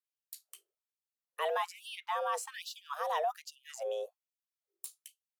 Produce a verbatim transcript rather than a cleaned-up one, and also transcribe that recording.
Almajirai da dama suna shan wahala lokacin azumi.